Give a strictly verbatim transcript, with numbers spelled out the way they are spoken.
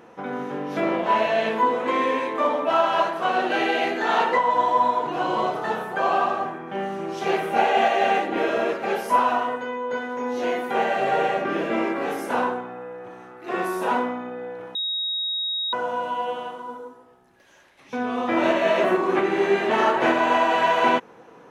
J'aurais voulu combattre les dragons l'autre fois. J'ai fait mieux que ça. J'ai fait mieux que ça. Que ça. J'aurais voulu la paix.